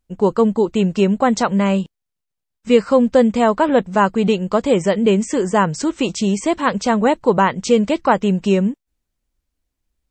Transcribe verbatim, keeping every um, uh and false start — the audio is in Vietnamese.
của công cụ tìm kiếm quan trọng này. Việc không tuân theo các luật và quy định có thể dẫn đến sự giảm sút vị trí xếp hạng trang web của bạn trên kết quả tìm kiếm.